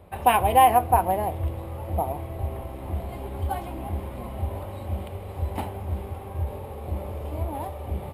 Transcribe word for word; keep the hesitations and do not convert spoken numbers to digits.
ฝากไว้ได้ครับฝากไว้ได้กระเป๋า